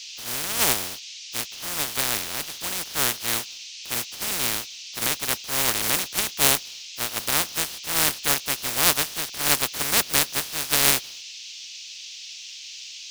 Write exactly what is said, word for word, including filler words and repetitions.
I just want to encourage you to continue to make it a priority. Many people uh, about this time start thinking, wow, this is kind of a commitment. This is a